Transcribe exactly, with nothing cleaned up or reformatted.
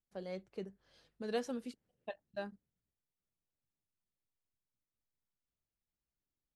حفلات كده. مدرسة مفيش الكلام ده.